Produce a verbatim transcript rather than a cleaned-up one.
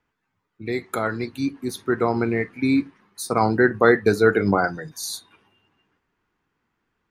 Lake Carnegie is predominantly surrounded by desert environments.